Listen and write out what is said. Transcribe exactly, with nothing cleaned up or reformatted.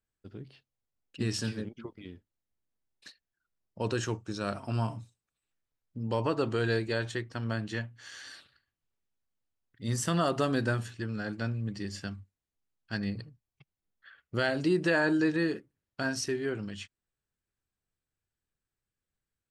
dedik. İlk iki film Kesinlikle. çok iyi. O da çok güzel ama Baba da böyle gerçekten bence insanı adam eden filmlerden mi diyesem. Hani verdiği değerleri ben seviyorum açıkçası.